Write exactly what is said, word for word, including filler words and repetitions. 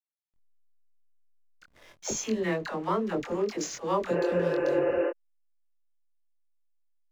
Сильная команда против слабой команды.